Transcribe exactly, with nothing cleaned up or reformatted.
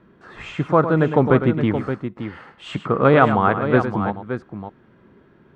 și foarte necompetitiv. Și că ăia mari, vezi cum